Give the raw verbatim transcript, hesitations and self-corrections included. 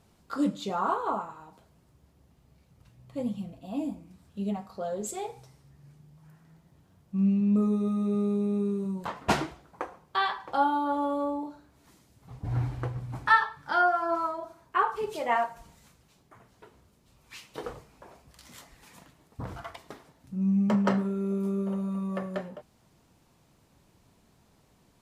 Good job. Putting him in. You gonna close it? Moo. Uh-oh. Uh-oh. I'll pick it up. Moo.